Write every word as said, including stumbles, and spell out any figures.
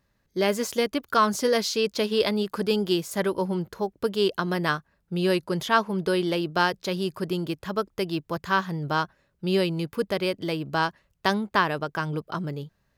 Legislative council ꯑꯁꯤ ꯆꯍꯤ ꯑꯅꯤ ꯈꯨꯗꯤꯡꯒꯤ ꯁꯔꯨꯛ ꯑꯍꯨꯝ ꯊꯣꯛꯄꯒꯤ ꯑꯃꯅ ꯃꯤꯑꯣꯏ ꯀꯨꯟꯊ꯭ꯔꯥ ꯍꯨꯝꯗꯣꯏ ꯂꯩꯕ, ꯆꯍꯤ ꯈꯨꯗꯤꯡꯒꯤ ꯊꯕꯛꯇꯒꯤ ꯄꯣꯊꯥꯍꯟꯕ ꯃꯤꯑꯣꯏ ꯅꯤꯐꯨ ꯇꯔꯦꯠ ꯂꯩꯕ ꯇꯪ ꯇꯥꯔꯕ ꯀꯥꯡꯂꯨꯞ ꯑꯃꯅꯤ꯫